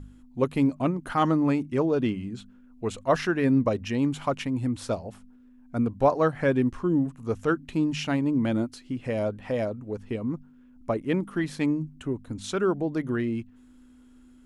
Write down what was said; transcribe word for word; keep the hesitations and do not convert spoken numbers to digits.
looking uncommonly ill at ease, was ushered in by James Hutching himself, and the butler had improved the thirteen shining minutes he had had with him by increasing to a considerable degree